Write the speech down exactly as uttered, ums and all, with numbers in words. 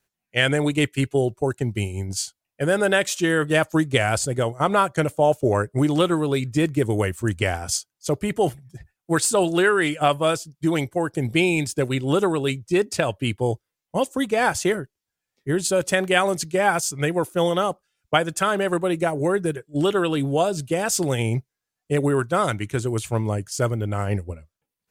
And then we gave people pork and beans. And then the next year, yeah, free gas. And they go, I'm not going to fall for it. And we literally did give away free gas. So people were so leery of us doing pork and beans that we literally did tell people, well, free gas here. Here's uh, ten gallons of gas. And they were filling up. By the time everybody got word that it literally was gasoline, and we were done because it was from like seven to nine or whatever.